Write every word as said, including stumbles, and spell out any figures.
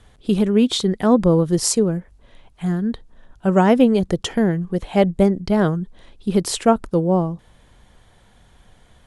He had reached an elbow of the sewer, and, arriving at the turn with head bent down, he had struck the wall.